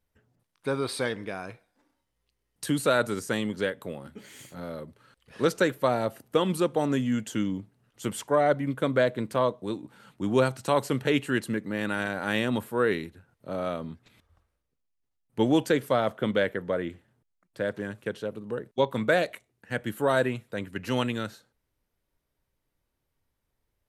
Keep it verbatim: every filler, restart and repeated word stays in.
They're the same guy. Two sides of the same exact coin. Uh, let's take five. Thumbs up on the YouTube. Subscribe. You can come back and talk. We'll, we will have to talk some Patriots, McMahon. I, I am afraid. Um, but we'll take five. Come back, everybody. Tap in. Catch us after the break. Welcome back. Happy Friday. Thank you for joining us.